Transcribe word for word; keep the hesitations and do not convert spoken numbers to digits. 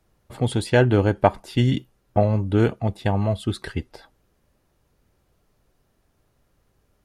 Fonds social de réparties en de entièrement souscrites.